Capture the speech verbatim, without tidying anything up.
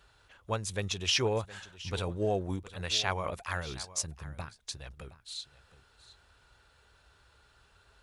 Once ventured ashore, but a war whoop and a shower of arrows sent them back to their boats.